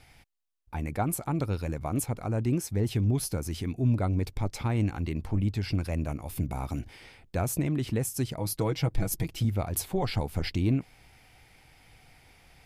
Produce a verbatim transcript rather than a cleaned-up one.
Eine ganz andere Relevanz hat allerdings, welche Muster sich im Umgang mit Parteien an den politischen Rändern offenbaren. Das nämlich lässt sich aus deutscher Perspektive als Vorschau verstehen